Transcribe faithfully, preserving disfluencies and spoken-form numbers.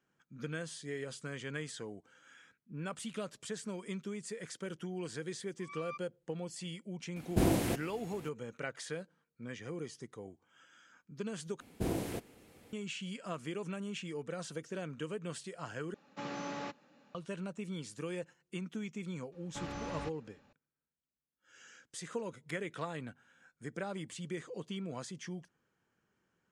Dnes je jasné, že nejsou. Například přesnou intuici expertů lze vysvětlit lépe pomocí účinku dlouhodobé praxe než heuristikou. Dnes dokonalejší a vyrovnanější obraz, ve kterém dovednosti a heuristiky alternativní zdroje intuitivního úsudku a volby. Psycholog Gary Klein vypráví příběh o týmu hasičů,